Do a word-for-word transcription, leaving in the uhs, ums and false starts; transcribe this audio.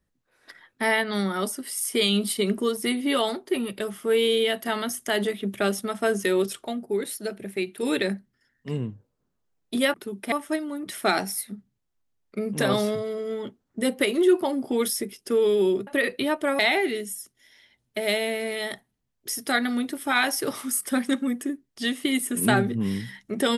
É, não é o suficiente. Inclusive, ontem eu fui até uma cidade aqui próxima fazer outro concurso da prefeitura Hum, e a prova foi muito fácil. nossa. Então, depende do concurso que tu. E a prova deles é... se torna muito fácil ou se torna muito difícil, sabe? Uhum. Então,